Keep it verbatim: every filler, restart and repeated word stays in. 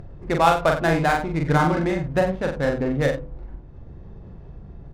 इसके बाद पटना इलाके के ग्रामीण में दहशत फैल गई है।